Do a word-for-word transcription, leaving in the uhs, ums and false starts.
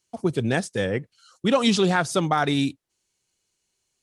with the nest egg. We don't usually have somebody